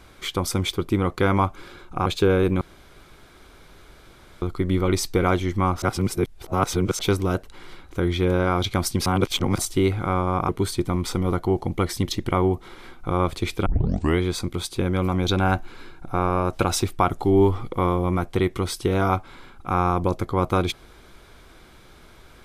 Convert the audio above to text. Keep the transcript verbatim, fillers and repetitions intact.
Už tam jsem čtvrtým rokem a, a ještě jedno takový bývalý zpěvač, už má sedmdesát šest let, takže já říkám s ním sám začnou mesti a, a dopustit. Tam jsem měl takovou komplexní přípravu a, v těch čtrnácti, že jsem prostě měl naměřené a, trasy v parku, a, metry prostě a, a byla taková ta, když